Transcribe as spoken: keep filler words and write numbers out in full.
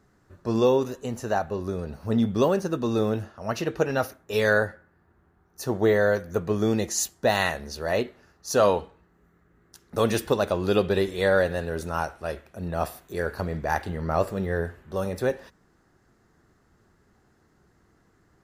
blow into that balloon. When you blow into the balloon, I want you to put enough air to where the balloon expands, right? So don't just put like a little bit of air and then there's not like enough air coming back in your mouth when you're blowing into it.